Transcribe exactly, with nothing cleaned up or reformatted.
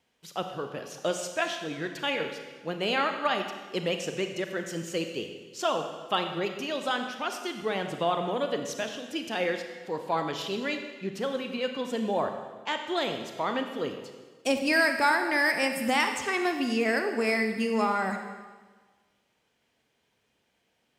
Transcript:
a purpose, especially your tires. When they aren't right, it makes a big difference in safety. So, find great deals on trusted brands of automotive and specialty tires for farm machinery, utility vehicles, and more at Blaine's Farm and Fleet. If you're a gardener, it's that time of year where you are